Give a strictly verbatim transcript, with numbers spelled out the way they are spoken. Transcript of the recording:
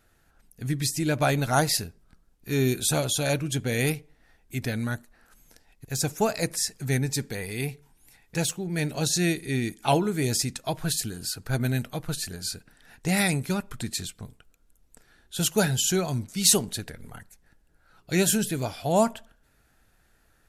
Vi bestiller bare en rejse, øh, så, så er du tilbage i Danmark. Altså for at vende tilbage, der skulle man også øh, aflevere sit opholdstilladelse, permanent opholdstilladelse. Det har han gjort på det tidspunkt. Så skulle han søge om visum til Danmark. Og jeg synes, det var hårdt,